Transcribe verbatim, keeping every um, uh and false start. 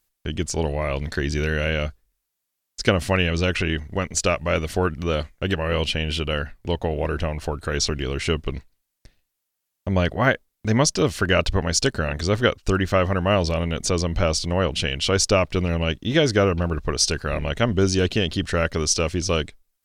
it gets a little wild and crazy there. I, uh, it's kind of funny. I was actually went and stopped by the Ford, the, I get my oil changed at our local Watertown Ford Chrysler dealership. And I'm like, why? They must have forgot to put my sticker on because I've got thirty-five hundred miles on it and it says I'm past an oil change. So I stopped in there. I'm like, you guys got to remember to put a sticker on. I'm like, I'm busy. I can't keep track of this stuff. He's like,